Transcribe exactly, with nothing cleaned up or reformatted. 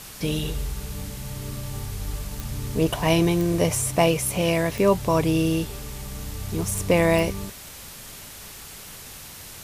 deep. Reclaiming this space here of your body, your spirit,